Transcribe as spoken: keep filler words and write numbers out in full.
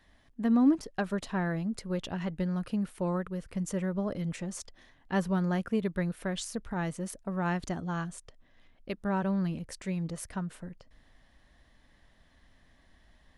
The moment of retiring, to which I had been looking forward with considerable interest, as one likely to bring fresh surprises, arrived at last. It brought only extreme discomfort.